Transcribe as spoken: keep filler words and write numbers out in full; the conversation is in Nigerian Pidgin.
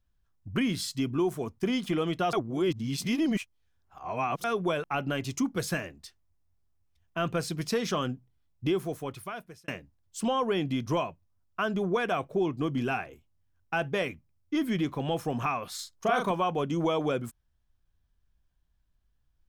Breeze dey blow for three kilometers away this Didimish. However, well at ninety-two percent. And precipitation dey for forty-five percent. Small rain dey drop and the weather cold no be lie. Abeg, if you dey comot from house, try cover body well well before